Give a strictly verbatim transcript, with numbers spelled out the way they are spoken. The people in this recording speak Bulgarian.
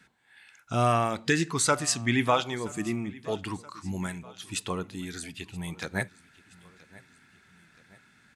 А, тези класации са били важни в един по-друг момент в историята и развитието на интернет.